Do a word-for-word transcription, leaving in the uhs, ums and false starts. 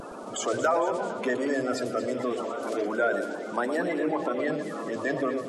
soldados que viven en asentamientos regulares. Mañana iremos también dentro